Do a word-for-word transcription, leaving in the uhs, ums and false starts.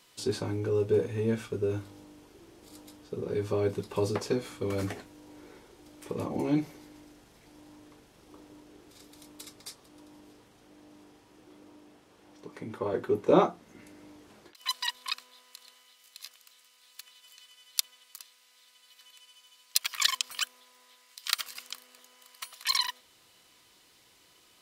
This angle a bit here for the so that I avoid the positive for when I put that one in. Looking quite good, that.